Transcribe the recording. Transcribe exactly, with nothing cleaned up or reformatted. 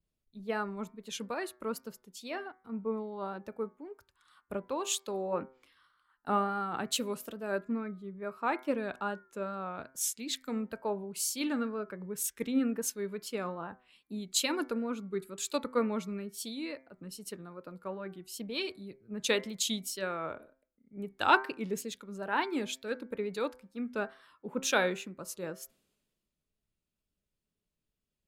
Я, может быть, ошибаюсь, просто в статье был а, такой пункт про то, что а, от чего страдают многие биохакеры, от а, слишком такого усиленного как бы скрининга своего тела. И чем это может быть? Вот что такое можно найти относительно вот онкологии в себе и начать лечить а, не так или слишком заранее, что это приведет к каким-то ухудшающим последствиям?